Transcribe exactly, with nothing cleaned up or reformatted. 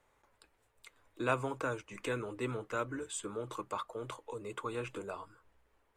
L'avantage du canon démontable se montre par contre au nettoyage de l'arme.